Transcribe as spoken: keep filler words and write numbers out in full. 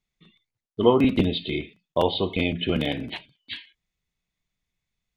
The Lodi dynasty also came to an end.